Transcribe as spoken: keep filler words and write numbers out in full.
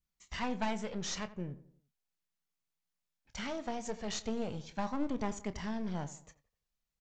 teilweise im Schatten. Teilweise verstehe ich, warum du das getan hast.